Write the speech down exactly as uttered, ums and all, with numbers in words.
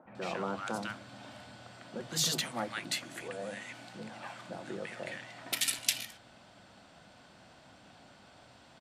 No, last, last time. time. Let's, Let's just do it like two feet away. away. Yeah, you know, that'll, that'll be okay. Be okay.